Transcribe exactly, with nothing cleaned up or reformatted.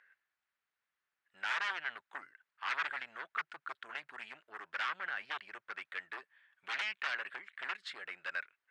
நாராயணனுக்குள் அவர்களின் நோக்கத்துக்கு துணை புரியும் ஒரு பிராமண ஐயர் இருப்பதைக் கண்டு வெளியீட்டாளர்கள் கிளர்ச்சி அடைந்தனர்.